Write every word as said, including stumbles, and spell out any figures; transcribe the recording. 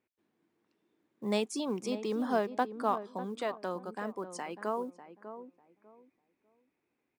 你知唔知點去北角孔雀道嗰間缽仔糕